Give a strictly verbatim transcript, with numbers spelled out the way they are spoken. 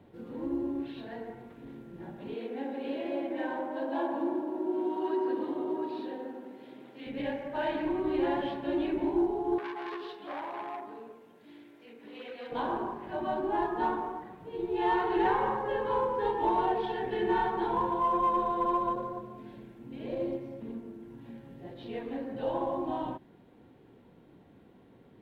Зачем из дома